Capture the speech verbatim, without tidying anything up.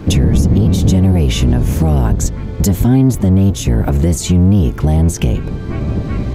Each generation of frogs defines the nature of this unique landscape.